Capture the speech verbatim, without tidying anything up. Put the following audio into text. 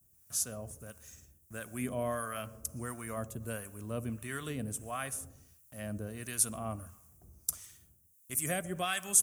myself that that we are uh, where we are today. We love him dearly and his wife, and uh, it is an honor. If you have your Bibles,